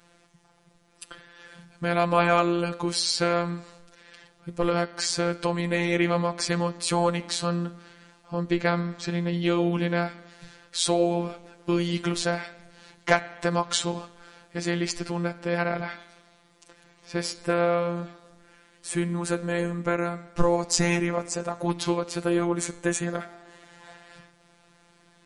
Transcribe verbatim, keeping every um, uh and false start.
me elame ajal, kus võib-olla üheks domineerivamaks emotsiooniks on, on pigem selline jõuline soov õigluse, kättemaksu ja selliste tunnete järele. Sest äh, sündmused meie ümber provotseerivad seda, kutsuvad seda jõuliselt esile.